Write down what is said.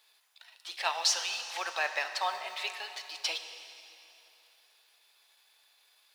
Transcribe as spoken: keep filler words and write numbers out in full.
Die Karosserie wurde bei Bertone entwickelt, die Technik